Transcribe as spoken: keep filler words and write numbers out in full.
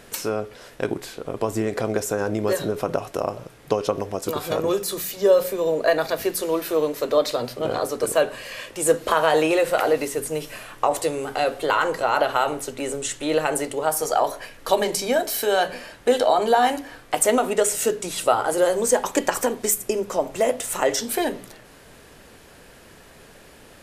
Ja gut, Brasilien kam gestern ja niemals ja. in den Verdacht, da Deutschland nochmal zu nach gefährden. Nach einer null zu vier Führung, äh, nach einer vier zu null Führung für Deutschland. Ne? Ja, also deshalb genau. diese Parallele für alle, die es jetzt nicht auf dem äh, Plan gerade haben zu diesem Spiel. Hansi, du hast das auch kommentiert für Bild Online. Erzähl mal, wie das für dich war. Also da muss ja auch gedacht haben, bist im komplett falschen Film.